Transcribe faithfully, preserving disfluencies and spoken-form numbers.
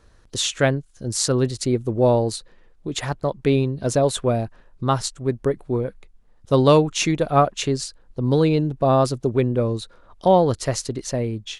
The strength and solidity of the walls, which had not been, as elsewhere, masked with brickwork, the low Tudor arches, the mullioned bars of the windows, all attested its age.